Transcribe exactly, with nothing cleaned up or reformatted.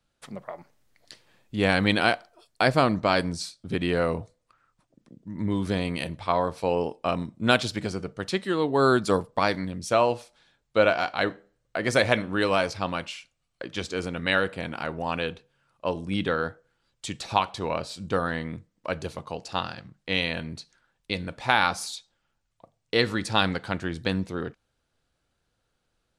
from the problem. Yeah, I mean, I I found Biden's video moving and powerful, um, not just because of the particular words or Biden himself, but I, I I guess I hadn't realized how much, just as an American, I wanted a leader to talk to us during a difficult time. And in the past, every time the country's been through